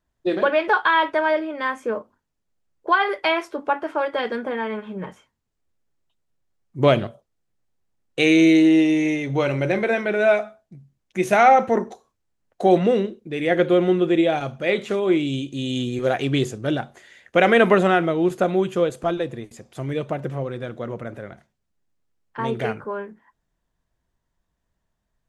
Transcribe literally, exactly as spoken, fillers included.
Dime. Volviendo al tema del gimnasio, ¿cuál es tu parte favorita de tu entrenar en el gimnasio? Bueno, eh, bueno, en verdad, en verdad, en verdad, quizá por c- común, diría que todo el mundo diría pecho y, y, bra- y bíceps, ¿verdad? Pero a mí en lo personal me gusta mucho espalda y tríceps. Son mis dos partes favoritas del cuerpo para entrenar. Me Ay, qué encanta. cool.